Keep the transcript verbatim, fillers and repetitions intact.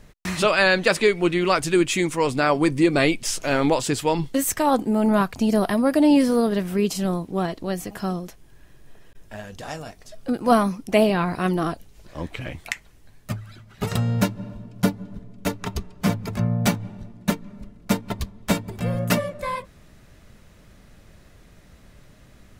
So, um, Jessica, would you like to do a tune for us now with your mates? Um, what's this one? This is called Moon Rock Needle, and we're going to use a little bit of regional, what was it called? Uh, dialect. Well, they are, I'm not. Okay.